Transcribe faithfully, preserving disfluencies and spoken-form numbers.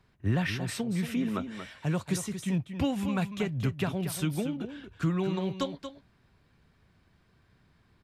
La chanson du film, alors que c'est une pauvre maquette de quarante secondes que l'on entend